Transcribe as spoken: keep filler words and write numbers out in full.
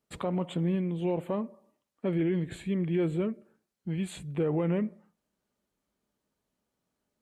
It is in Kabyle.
Taqamut-nni n Ẓurfa ad ilin deg-s yimedyazen d yiseddawanen.